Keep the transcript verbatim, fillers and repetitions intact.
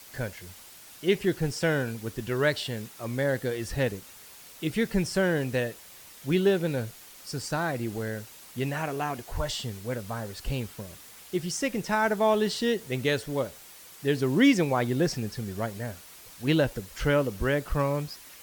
country. If you're concerned with the direction America is headed, if you're concerned that we live in a society where you're not allowed to question where the virus came from, if you're sick and tired of all this shit, then guess what? There's a reason why you're listening to me right now. We left a trail of breadcrumbs